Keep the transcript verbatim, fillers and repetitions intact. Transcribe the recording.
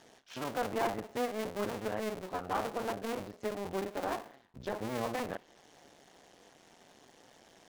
शुरू कर दिया, जिससे एक गोली जो है एक दुकानदार को लग गई, जिससे वो बुरी तरह जख्मी हो गए।